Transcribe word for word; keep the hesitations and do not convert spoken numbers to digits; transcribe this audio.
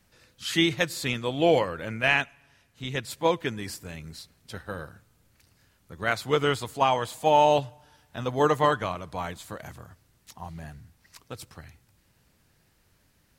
She had seen the Lord, and that he had spoken these things to her. The grass withers, the flowers fall, and the word of our God abides forever. Amen. Let's pray.